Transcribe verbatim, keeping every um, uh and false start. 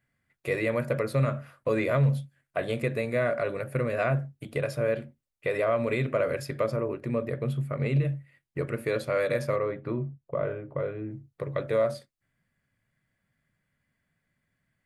¿Qué día muere esta persona? O digamos, alguien que tenga alguna enfermedad y quiera saber qué día va a morir para ver si pasa los últimos días con su familia. Yo prefiero saber esa, bro. ¿Y tú? ¿Cuál, cuál, por cuál te vas?